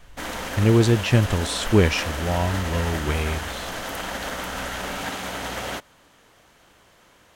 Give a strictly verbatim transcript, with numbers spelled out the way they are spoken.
and there was a gentle swish of long, low waves.